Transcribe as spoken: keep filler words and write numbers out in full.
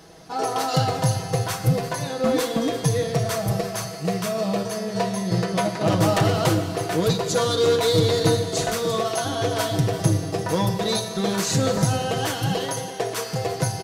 ওই চরণের ছোঁয়ায় অমৃত সুধা